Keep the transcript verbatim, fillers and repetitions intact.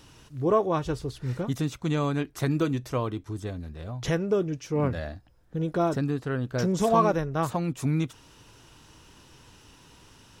뭐라고 하셨었습니까? 이천십구 년을 젠더 뉴트럴이 부제였는데요. 젠더 뉴트럴. 네. 그러니까 젠더 뉴트럴이니까 중성화가 성, 된다. 성 중립